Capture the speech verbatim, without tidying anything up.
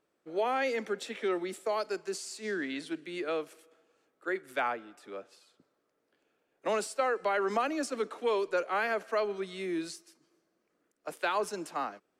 why in particular we thought that this series would be of great value to us. I want to start by reminding us of a quote that I have probably used a thousand times.